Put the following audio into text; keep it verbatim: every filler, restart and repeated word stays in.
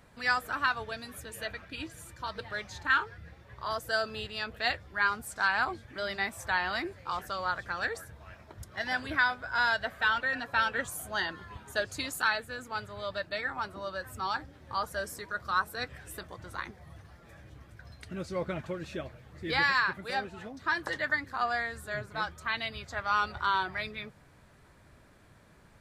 We also have a women's specific piece called the Bridgetown. Also medium fit, round style, really nice styling, also a lot of colors. And then we have uh, the Founder and the Founder Slim. So two sizes, one's a little bit bigger, one's a little bit smaller. Also super classic, simple design. I know they're all kind of tortoiseshell. So yeah, different, different we have well? tons of different colors. There's okay. about ten in each of them, um, ranging